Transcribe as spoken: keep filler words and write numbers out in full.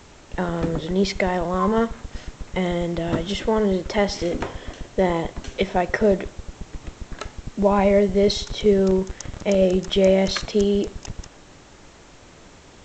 um, is a Niskai llama, and uh, I just wanted to test it, that if I could wire this to a J S T